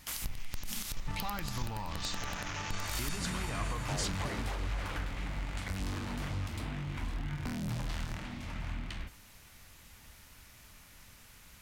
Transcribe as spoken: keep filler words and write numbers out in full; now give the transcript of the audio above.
applies the laws. It is made up of the Supreme Court.